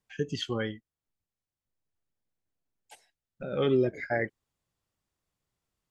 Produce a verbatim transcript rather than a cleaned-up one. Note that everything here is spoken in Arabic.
حياتي شوية. أقول لك حاجة.